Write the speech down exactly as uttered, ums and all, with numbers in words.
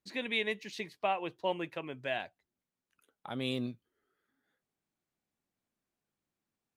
It's going to be an interesting spot with Plumlee coming back. I mean,